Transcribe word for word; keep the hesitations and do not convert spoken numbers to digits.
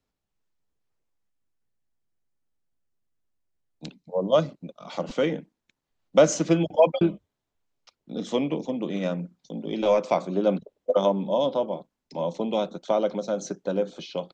والله حرفيا. بس في المقابل الفندق، فندق ايه يا عم؟ فندق ايه لو هدفع في الليله ميتين درهم؟ اه طبعا. ما هو فندق هتدفع لك مثلا ستة آلاف في الشهر.